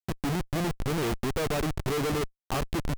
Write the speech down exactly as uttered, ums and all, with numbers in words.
গোটা বাড়ি ঘুরে গেলে আর তো